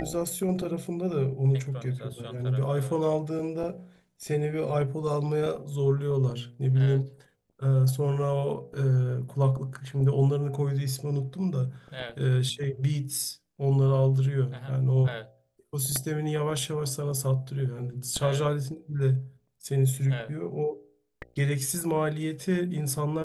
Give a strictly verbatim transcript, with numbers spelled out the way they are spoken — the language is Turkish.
Senkronizacyon tarafında da onu çok yapıyorlar. Senkronizasyon Yani bir tarafı. iPhone aldığında seni bir iPod almaya zorluyorlar. Ne bileyim, Evet. e, sonra o e, kulaklık, şimdi onların koyduğu ismi unuttum da, Evet. e, şey Beats onları aldırıyor. Aha. Yani o Evet. o sistemini yavaş yavaş sana sattırıyor. Yani şarj Evet. aletini bile seni Evet. sürüklüyor. O gereksiz maliyeti insanlar